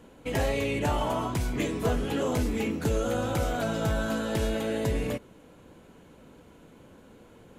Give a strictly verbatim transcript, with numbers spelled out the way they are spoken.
Đây đó miệng vẫn luôn mỉm cười.